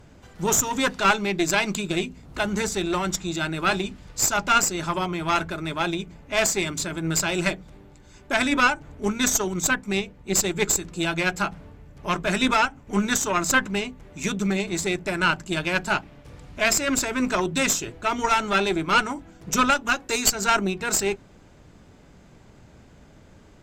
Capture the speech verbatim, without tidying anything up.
वो सोवियत काल में डिजाइन की गई कंधे से लॉन्च की जाने वाली सतह से हवा में वार करने वाली S A M seven missile है। पहली बार उन्नीस सौ उनसठ में इसे विकसित किया गया था और पहली बार उन्नीस सौ अड़सठ में युद्ध में इसे तैनात किया गया था। एस ए एम सेवन का उद्देश्य कम उड़ान वाले विमानों जो लगभग तेईस हजार मीटर से